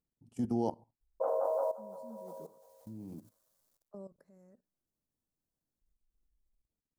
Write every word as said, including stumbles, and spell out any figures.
居多。女性居多。嗯，OK，